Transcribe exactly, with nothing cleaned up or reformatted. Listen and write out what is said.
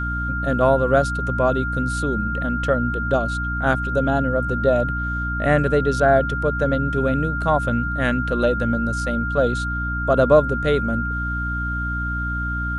and all the rest of the body consumed and turned to dust, after the manner of the dead, and they desired to put them into a new coffin, and to lay them in the same place, but above the pavement,